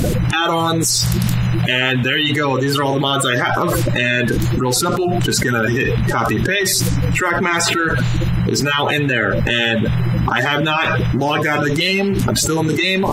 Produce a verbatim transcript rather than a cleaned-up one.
add-ons, and there you go. These are all the mods I have, and real simple, just gonna hit copy paste. Trackmaster is now in there, and I have not logged out of the game. I'm still in the game.